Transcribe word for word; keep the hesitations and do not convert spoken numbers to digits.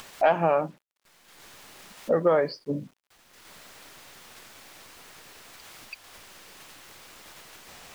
Aham. Eu gosto.